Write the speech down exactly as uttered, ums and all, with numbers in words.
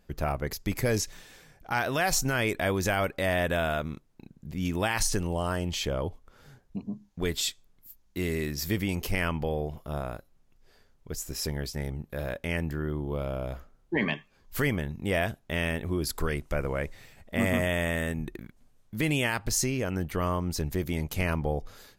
topics because uh, last night I was out at um, the Last in Line show, mm-hmm. which is Vivian Campbell. Uh, what's the singer's name? Uh, Andrew uh, Freeman. Freeman, yeah, and who is great, by the way. And mm-hmm. Vinny Appice on the drums and Vivian Campbell